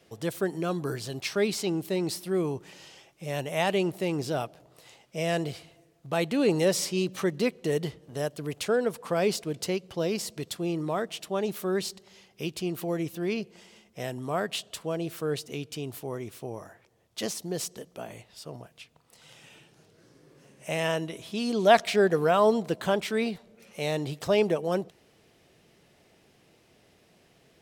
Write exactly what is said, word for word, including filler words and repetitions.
different numbers and tracing things through and adding things up. And by doing this, he predicted that the return of Christ would take place between March twenty-first, eighteen forty-three and March twenty-first, eighteen forty-four. Just missed it by so much. And he lectured around the country, and he claimed at one